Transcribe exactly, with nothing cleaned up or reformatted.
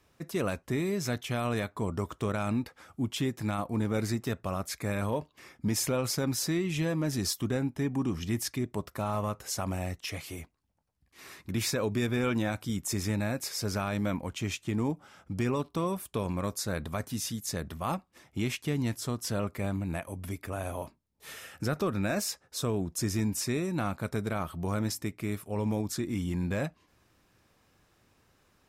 pěti lety začal jako doktorand učit na Univerzitě Palackého. Myslel jsem si, že mezi studenty budu vždycky potkávat samé Čechy. Když se objevil nějaký cizinec se zájmem o češtinu, bylo to v tom roce dva tisíce dva ještě něco celkem neobvyklého. Za to dnes jsou cizinci na katedrách bohemistiky v Olomouci i jinde